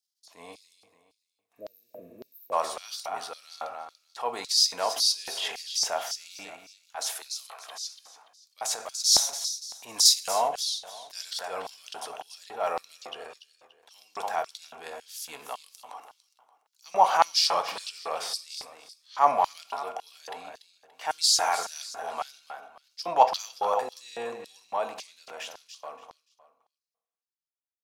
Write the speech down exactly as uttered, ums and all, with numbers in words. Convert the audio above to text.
سال وقت میذارم تا به یک سیناپس چهل صفحه‌ای از فیضان برسم و سپس این سیناپس در اختیار محافظ گوهری قرار میگیره تا اون رو تبدیل به فیلم نام کنم. اما هم شادمهر راستی هم محافظ گوهری کمی سردرگمند، چون با قواعد نرمالی که اینا داشتن کار میکنن.